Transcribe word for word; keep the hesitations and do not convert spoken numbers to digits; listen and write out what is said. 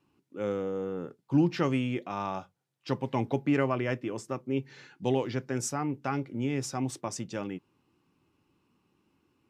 kľúčový a čo potom kopírovali aj tí ostatní, bolo, že ten sám tank nie je samospasiteľný.